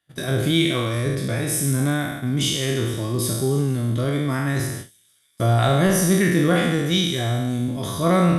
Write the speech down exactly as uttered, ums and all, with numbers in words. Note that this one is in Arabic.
في اوقات بحس ان انا مش قادر خالص اكون متواجد مع الناس. فانا بحس فكرة الوحدة دي يعني مؤخرا